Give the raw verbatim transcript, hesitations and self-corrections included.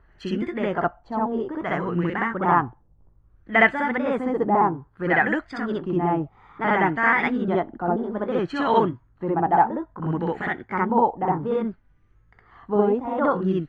chính thức đề cập trong nghị quyết đại hội mười ba của Đảng. Đặt ra vấn đề xây dựng Đảng về đạo đức trong nhiệm kỳ này là Đảng ta đã nhìn nhận có những vấn đề chưa ổn về mặt đạo đức của một bộ phận cán bộ đảng viên. Với thái độ nhìn